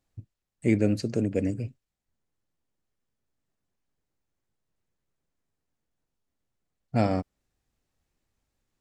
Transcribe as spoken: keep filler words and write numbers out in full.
एकदम से तो नहीं बनेगा। हाँ